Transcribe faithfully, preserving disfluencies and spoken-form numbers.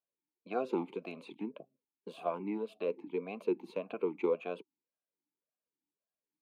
Years after the incident, Zvanier's death remains at the center of Georgia's